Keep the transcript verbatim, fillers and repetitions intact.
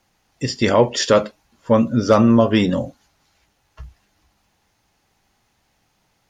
ist die Hauptstadt von San Marino.